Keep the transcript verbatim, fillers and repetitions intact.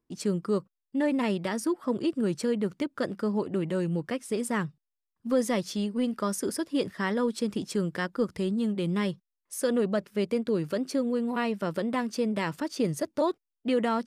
thị trường cược, nơi này đã giúp không ít người chơi được tiếp cận cơ hội đổi đời một cách dễ dàng. Vừa giải trí, Win có sự xuất hiện khá lâu trên thị trường cá cược, thế nhưng đến nay, sự nổi bật về tên tuổi vẫn chưa nguôi ngoai và vẫn đang trên đà phát triển rất tốt. Điều đó